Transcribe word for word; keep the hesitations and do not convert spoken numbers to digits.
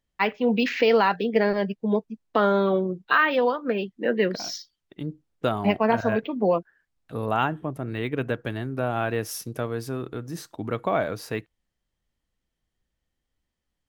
Aí tinha um buffet lá bem grande, com um monte de pão. Ai, eu amei, meu Cara, Deus. então, Recordação é, muito boa. lá em Ponta Negra, dependendo da área, assim, talvez eu, eu descubra qual é. Eu sei